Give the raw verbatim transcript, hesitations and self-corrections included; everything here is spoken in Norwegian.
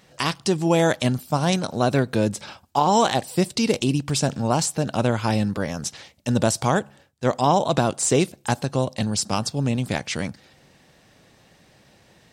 activewear, and fine leather goods, all at fifty to eighty percent less than other high-end brands. And the best part? They're all about safe, ethical, and responsible manufacturing.